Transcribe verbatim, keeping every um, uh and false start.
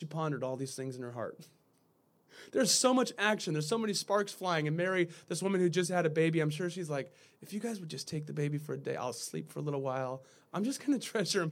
She pondered all these things in her heart. There's so much action. There's so many sparks flying. And Mary, this woman who just had a baby, I'm sure she's like, if you guys would just take the baby for a day, I'll sleep for a little while. I'm just going to treasure him.